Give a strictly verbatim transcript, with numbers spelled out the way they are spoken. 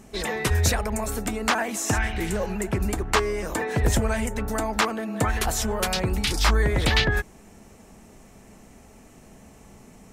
Shout the monster being nice, they help make a nigga bail. That's when I hit the ground running, I swear I ain't leave a trail.